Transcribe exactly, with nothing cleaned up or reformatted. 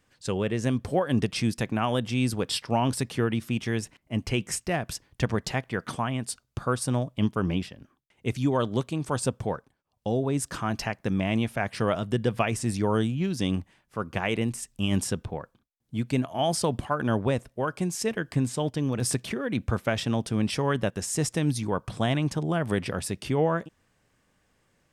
So it is important to choose technologies with strong security features and take steps to protect your client's personal information. If you are looking for support, always contact the manufacturer of the devices you're using for guidance and support. You can also partner with or consider consulting with a security professional to ensure that the systems you are planning to leverage are secure